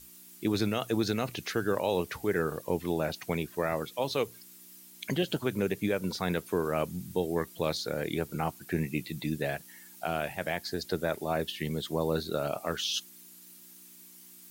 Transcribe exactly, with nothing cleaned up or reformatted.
It was enough. It was enough to trigger all of Twitter over the last twenty-four hours. Also, just a quick note: if you haven't signed up for uh, Bulwark Plus, uh, you have an opportunity to do that. Uh, have access to that live stream as well as uh, our